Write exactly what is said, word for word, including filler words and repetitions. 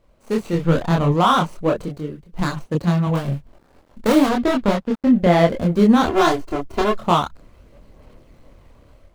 Sisters were at a loss what to do to pass the time away. They had their breakfast in bed and did not rise till ten o'clock.